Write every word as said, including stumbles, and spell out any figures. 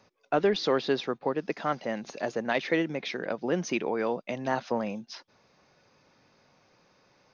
Other sources reported the contents as a nitrated mixture of linseed oil and naphthalenes.